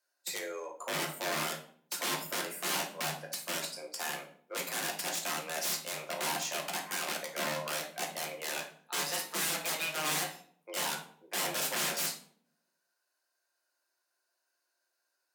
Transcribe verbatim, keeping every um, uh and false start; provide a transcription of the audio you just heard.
to code for twelve thirty-five left its first and ten. We kind of touched on this in the last show, but I kind of wanted to go over it again again. Oh, is this Brown getting alive? Yeah, Ben just was.